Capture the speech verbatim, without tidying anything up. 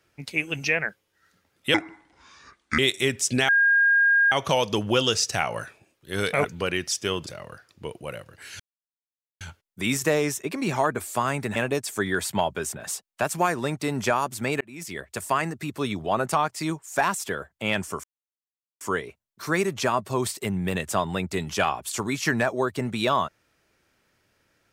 and Caitlyn Jenner. Yep. It, it's now, now called the Willis Tower, oh. but it's still the tower, but whatever. These days, it can be hard to find candidates for your small business. That's why LinkedIn Jobs made it easier to find the people you want to talk to faster and for free. Create a job post in minutes on LinkedIn Jobs to reach your network and beyond.